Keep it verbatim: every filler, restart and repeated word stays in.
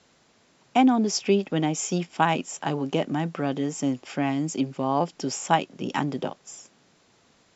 and on the street when I see fights I will get my brothers and friends involved to side the underdogs